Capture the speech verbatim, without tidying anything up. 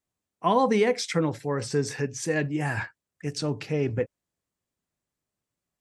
all the external forces had said, yeah, it's okay, but